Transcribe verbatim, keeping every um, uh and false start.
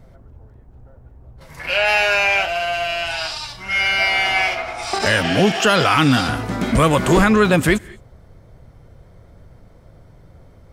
Eh, mucha lana. Nuevo two hundred fifty.